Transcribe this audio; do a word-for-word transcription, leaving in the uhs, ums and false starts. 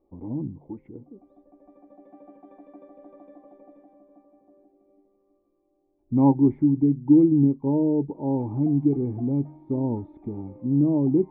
ران خوش است. ناگشوده گل نقاب آهنگ رحلت ساز کرد. ناله